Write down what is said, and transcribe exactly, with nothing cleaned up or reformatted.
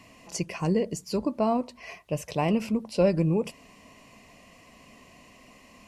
Die Zikalle ist so gebaut, dass kleine Flugzeuge notfalls